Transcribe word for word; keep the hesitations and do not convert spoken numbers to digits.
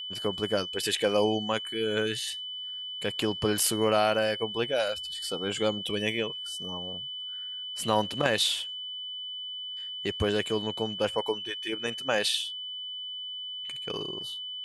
muito complicado. Depois tens cada uma que, que aquilo para lhe segurar é complicado. Tens que saber jogar muito bem aquilo, que senão, senão não te mexe. E depois daquilo no, com- vais para o competitivo nem te mexe. Que aqueles.